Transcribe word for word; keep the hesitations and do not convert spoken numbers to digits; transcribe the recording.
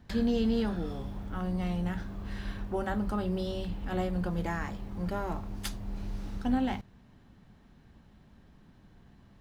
ที่นี่นี่โอ้โหเอายังไงนะโบนัสมันก็ไม่มีอะไรมันก็ไม่ได้มันก็ก็นั่นแหละ